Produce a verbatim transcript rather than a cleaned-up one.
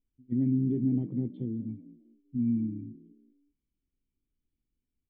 人間が人間でなくなっちゃうような。うん。